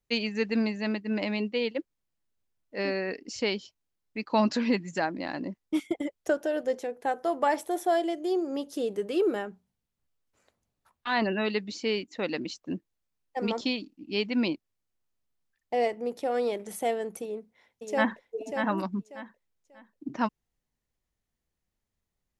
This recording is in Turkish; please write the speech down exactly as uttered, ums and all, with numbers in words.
izledim mi izlemedim mi emin değilim. Ee, şey bir kontrol edeceğim yani. Totoro da çok tatlı. O başta söylediğim Mickey'di değil mi? Aynen öyle bir şey söylemiştin. Tamam. Mickey yedi mi? Evet, Mickey on yedi, on yedi. Çok Heh, çok tamam. çok çok. Tamam.